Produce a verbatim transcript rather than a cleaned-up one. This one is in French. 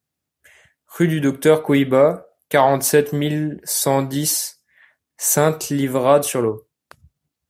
Rue du Docteur Coïba, quarante-sept mille cent dix Sainte-Livrade-sur-Lot